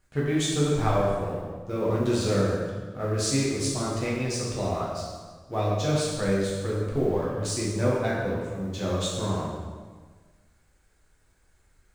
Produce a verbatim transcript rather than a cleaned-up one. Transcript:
Tributes to the powerful, though undeserved, are received with spontaneous applause, while just praise for the poor receive no echo from the jealous throng.